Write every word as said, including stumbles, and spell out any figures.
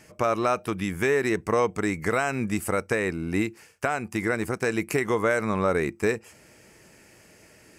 Ha parlato di veri e propri grandi fratelli, tanti grandi fratelli che governano la rete.